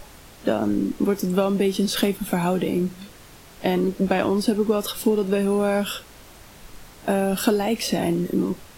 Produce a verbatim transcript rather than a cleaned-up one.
dan wordt het wel een beetje een scheve verhouding. En bij ons heb ik wel het gevoel dat we heel erg uh, gelijk zijn.